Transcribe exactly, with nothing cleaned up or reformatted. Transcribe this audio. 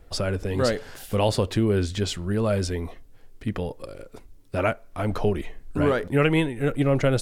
side of things, right. But also too is just realizing people uh, that I, I'm Cody, right? right? You know what I mean? You know, you know what I'm trying to